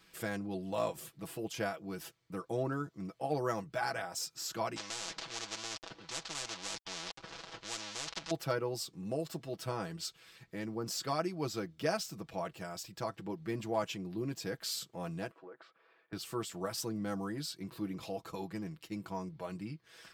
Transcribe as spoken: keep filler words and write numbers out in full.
fan will love the full chat with their owner and the all-around badass Scotty. Titles multiple times, and when Scotty was a guest of the podcast, he talked about binge watching Lunatics on Netflix, his first wrestling memories, including Hulk Hogan and King Kong Bundy,